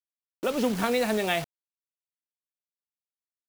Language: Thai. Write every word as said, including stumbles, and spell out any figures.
แล้วประชุมครั้งนี้จะทำยังไง